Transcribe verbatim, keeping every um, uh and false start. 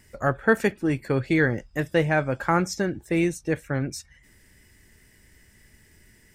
are perfectly coherent if they have a constant phase difference